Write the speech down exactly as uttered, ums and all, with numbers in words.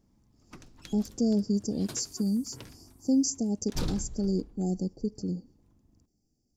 After a heated exchange, things started to escalate rather quickly.